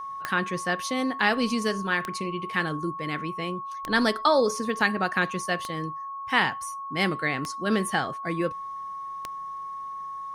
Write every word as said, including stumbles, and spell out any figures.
contraception, I always use it as my opportunity to kind of loop in everything. And I'm like, oh, since we're talking about contraception, P A P S, mammograms, women's health, are you a